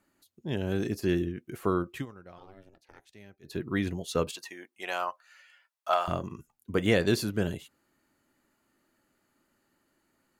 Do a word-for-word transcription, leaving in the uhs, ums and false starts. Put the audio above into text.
You know, it's a for two hundred dollars and a tax stamp. It's a reasonable substitute. You know, um, but yeah, this has been a